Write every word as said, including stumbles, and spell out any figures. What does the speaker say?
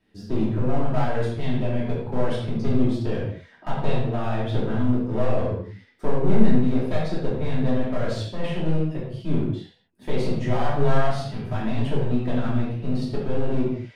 The coronavirus pandemic, of course, continues to upend lives around the globe. For women, the effects of the pandemic are especially acute, facing job loss and financial and economic instability.